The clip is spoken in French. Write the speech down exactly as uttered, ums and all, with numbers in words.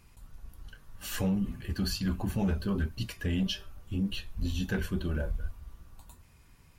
Fong est aussi le cofondateur de Pictage, Incorporated Digital Photo Lab.